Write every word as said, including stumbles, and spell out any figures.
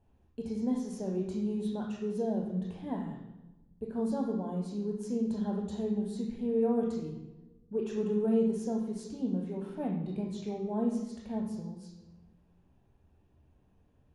It is necessary to use much reserve and care, because otherwise you would seem to have a tone of superiority, which would array the self-esteem of your friend against your wisest counsels.